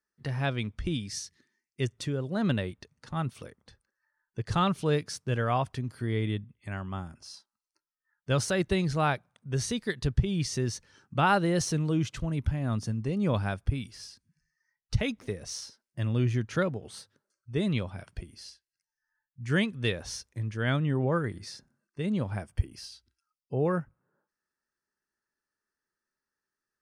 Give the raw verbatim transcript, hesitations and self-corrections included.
to having peace is to eliminate conflict, the conflicts that are often created in our minds. They'll say things like, the secret to peace is buy this and lose twenty pounds, and then you'll have peace. Take this and lose your troubles, then you'll have peace. Drink this and drown your worries, then you'll have peace. Or